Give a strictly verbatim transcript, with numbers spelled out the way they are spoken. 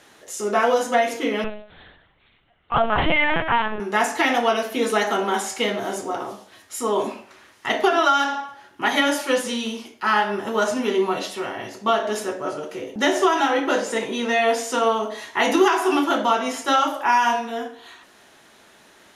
So that was my experience on my hair, and that's kind of what it feels like on my skin as well. So I put a lot, my hair was frizzy, and it wasn't really moisturized, but the slip was okay. This one I'm not repurchasing either, so I do have some of her body stuff, and